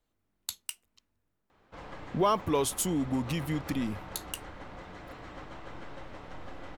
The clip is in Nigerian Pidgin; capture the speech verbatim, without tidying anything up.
one plus two go give you three.